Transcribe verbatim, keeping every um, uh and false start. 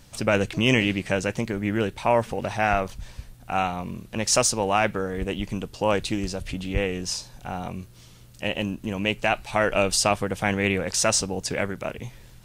by the community, because I think it would be really powerful to have um, an accessible library that you can deploy to these F P G As, um, and, and you know, make that part of software-defined radio accessible to everybody.